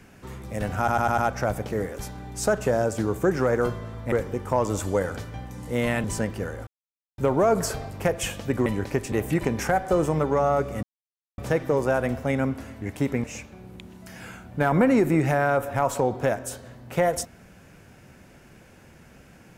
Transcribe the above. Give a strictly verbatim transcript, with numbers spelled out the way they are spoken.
and in high, high, high traffic areas, such as your refrigerator, and it causes wear, and sink area. The rugs catch the grease in your kitchen. If you can trap those on the rug and take those out and clean them, you're keeping. Now, many of you have household pets, cats.